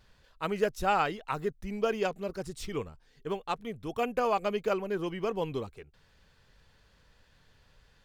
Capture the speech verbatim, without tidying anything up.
আমি যা চাই আগের তিনবারই আপনার কাছে ছিল না এবং আপনি দোকানটাও আগামীকাল মানে রবিবার বন্ধ রাখেন।